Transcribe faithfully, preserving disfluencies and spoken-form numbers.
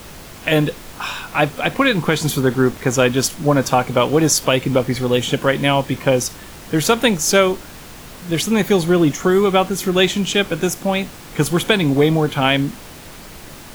and I, I put it in questions for the group because I just want to talk about what is Spike and Buffy's relationship right now, because there's something so there's something that feels really true about this relationship at this point, because we're spending way more time